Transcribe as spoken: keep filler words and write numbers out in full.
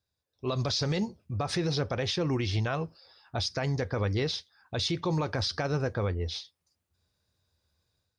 L'embassament va fer desaparèixer l'original estany de Cavallers, així com la cascada de Cavallers.